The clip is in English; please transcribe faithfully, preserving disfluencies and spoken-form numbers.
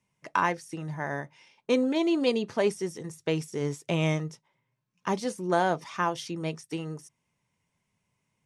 I've seen her in many, many places and spaces, and I just love how she makes things